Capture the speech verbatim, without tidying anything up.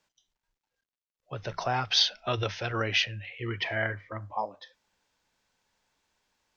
With the collapse of the Federation he retired from politics.